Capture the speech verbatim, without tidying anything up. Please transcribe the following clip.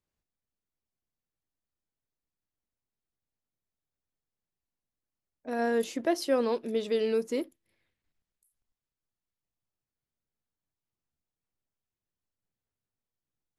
Euh, je suis pas sûre, non, mais je vais le noter.